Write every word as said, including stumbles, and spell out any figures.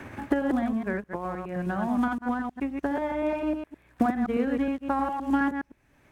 to linger for you know not what to say. When duty calls my